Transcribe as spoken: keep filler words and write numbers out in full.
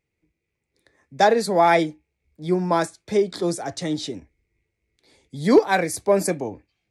That is why you must pay close attention. You are responsible